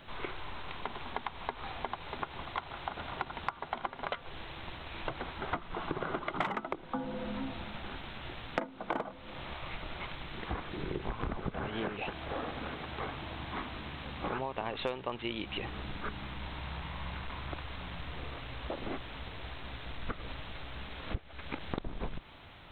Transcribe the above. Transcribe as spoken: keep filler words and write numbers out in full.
咁摩打係相當之熱嘅。